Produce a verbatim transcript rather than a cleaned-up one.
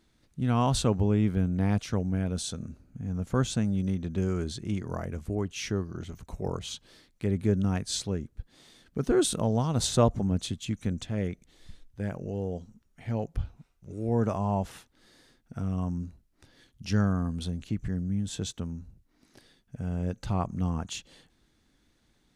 You know, I also believe in natural medicine. And the first thing you need to do is eat right. Avoid sugars, of course. Get a good night's sleep. But there's a lot of supplements that you can take that will help ward off um, germs and keep your immune system uh, at top notch.